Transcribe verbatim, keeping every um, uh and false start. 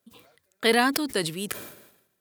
قرأت و تجوید